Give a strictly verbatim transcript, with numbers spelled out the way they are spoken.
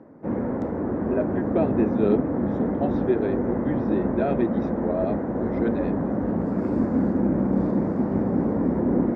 La plupart des œuvres sont transférées au musée d'art et d'histoire de Genève.